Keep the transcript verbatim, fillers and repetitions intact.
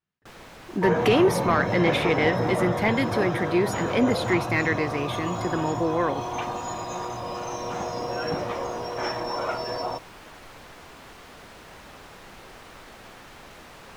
The GameSmart initiative is intended to introduce an industry standardization to the mobile world.